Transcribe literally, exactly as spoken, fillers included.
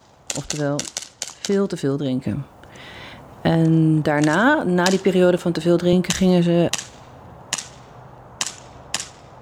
Oftewel, veel te veel drinken. En daarna, na die periode van te veel drinken, gingen ze